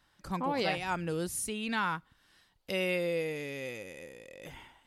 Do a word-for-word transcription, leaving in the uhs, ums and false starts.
konkurrere oh, ja. om noget senere. Øh,